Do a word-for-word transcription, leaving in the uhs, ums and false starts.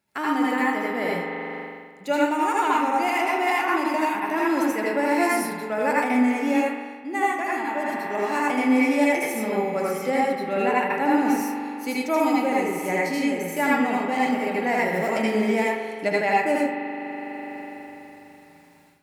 Amegateƒe. John Mahama xɔ ɖe eƒe amegã Atanos teƒe hezu dukplɔla enelia na Ghana ƒe dukplɔha enelia esime wòxɔ zi ɖe dukplɔla Atanos si trɔ megbe le zia dzi le Siam Nɔ ƒe ŋkeke blaeve vɔ enelia le ƒe akpe